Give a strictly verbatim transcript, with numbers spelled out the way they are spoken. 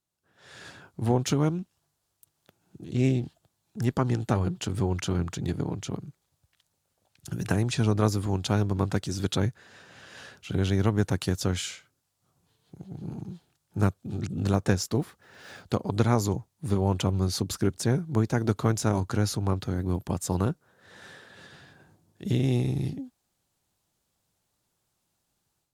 Włączyłem i nie pamiętałem, czy wyłączyłem, czy nie wyłączyłem. Wydaje mi się, że od razu wyłączałem, bo mam taki zwyczaj, że jeżeli robię takie coś na, dla testów, to od razu wyłączam subskrypcję, bo i tak do końca okresu mam to jakby opłacone. I